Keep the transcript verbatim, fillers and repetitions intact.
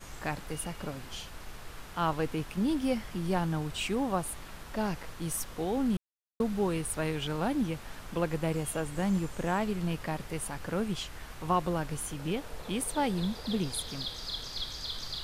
Карты сокровищ. А в этой книге я научу вас, как исполнить любое свое желание благодаря созданию правильной карты сокровищ во благо себе и своим близким.